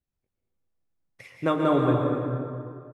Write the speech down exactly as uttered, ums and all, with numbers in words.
那那我们